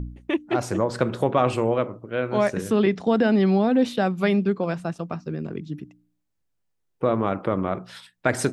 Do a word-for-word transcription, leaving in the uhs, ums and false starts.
Ah, c'est bon, c'est comme trois par jour à peu près. Là, ouais, c'est... sur les trois derniers mois, là, je suis à vingt-deux conversations par semaine avec G P T. Pas mal, pas mal. Fait que c'est